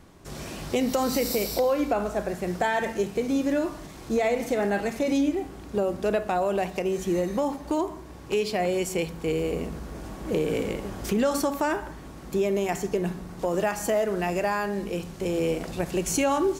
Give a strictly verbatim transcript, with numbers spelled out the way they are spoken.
Entonces, eh, hoy vamos a presentar este libro y a él se van a referir la doctora Paola Scarinci del Bosco. Ella es este, eh, filósofa, tiene, así que nos podrá hacer una gran este, reflexión